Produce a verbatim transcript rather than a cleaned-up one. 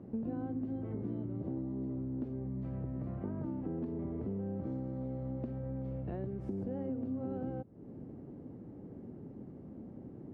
and say what